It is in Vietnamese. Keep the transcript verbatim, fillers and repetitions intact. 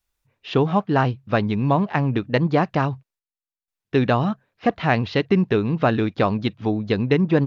số hotline và những món ăn được đánh giá cao. Từ đó, khách hàng sẽ tin tưởng và lựa chọn dịch vụ dẫn đến doanh